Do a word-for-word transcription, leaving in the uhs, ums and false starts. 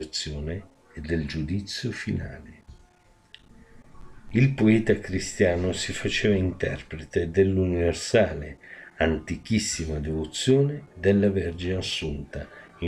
e del giudizio finale. Il poeta cristiano si faceva interprete dell'universale, antichissima devozione della Vergine Assunta